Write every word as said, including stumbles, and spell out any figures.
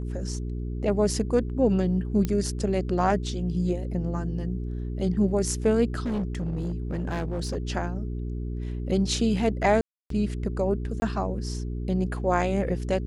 breakfast. There was a good woman who used to let lodging here in London, and who was very kind to me when I was a child. And she had asked leave to go to the house and inquire if that